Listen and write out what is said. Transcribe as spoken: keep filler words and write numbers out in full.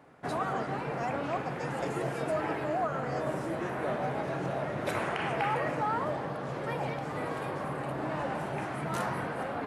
I don't know, but they say six forty-four is...